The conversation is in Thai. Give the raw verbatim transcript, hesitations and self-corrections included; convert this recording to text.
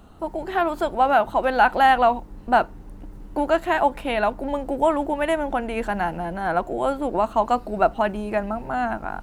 เพราะกูแค่รู้สึกว่าแบบเขาเป็นรักแรกแล้วแบบกูก็แค่โอเคแล้วกูมึงกูก็รู้กูไม่ได้เป็นคนดีขนาดนั้นอ่ะแล้วกูก็รู้สึกว่าเขากับกูแบบพอดีกันมากๆอ่ะ